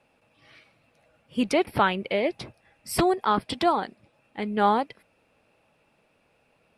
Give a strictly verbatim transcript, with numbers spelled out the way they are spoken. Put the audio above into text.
He did find it, soon after dawn, and gnawed